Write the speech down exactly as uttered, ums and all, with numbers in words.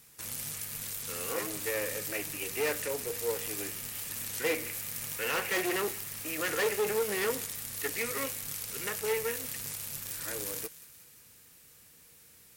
Oh. And uh, it might be a day or two before she was big. Well, I'll tell you now, he went right away down now, to Butyl, and that's where he went. I would.